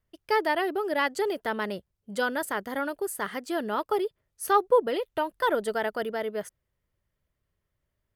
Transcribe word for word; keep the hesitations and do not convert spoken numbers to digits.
ଠିକାଦାର ଏବଂ ରାଜନେତାମାନେ ଜନସାଧାରଣଙ୍କୁ ସାହାଯ୍ୟ ନକରି ସବୁବେଳେ ଟଙ୍କା ରୋଜଗାର କରିବାରେ ବ୍ୟସ୍ତ।